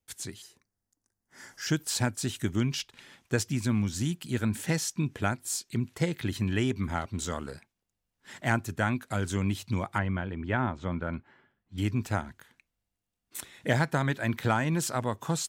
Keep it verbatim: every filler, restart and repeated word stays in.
sich. Schütz hat sich gewünscht, dass diese Musik ihren festen Platz im täglichen Leben haben solle. Erntedank also nicht nur einmal im Jahr, sondern jeden Tag. Er hat damit ein kleines, aber kostbares